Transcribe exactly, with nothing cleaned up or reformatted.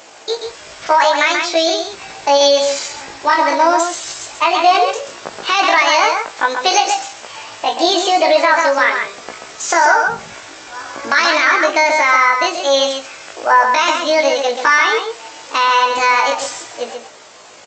for a Main Tree is one of the most elegant hairdryer from Philips that gives you the results you want. So buy now, because uh, this is the uh, best deal that you can find, and uh, it's, it's